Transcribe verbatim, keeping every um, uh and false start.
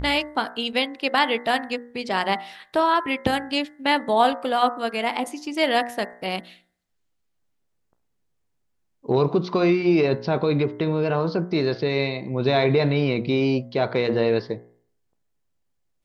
ना एक इवेंट के बाद रिटर्न गिफ्ट भी जा रहा है, तो आप रिटर्न गिफ्ट में वॉल क्लॉक वगैरह ऐसी चीजें रख सकते हैं। और कुछ कोई अच्छा कोई गिफ्टिंग वगैरह हो सकती है? जैसे मुझे आइडिया नहीं है कि क्या किया जाए वैसे।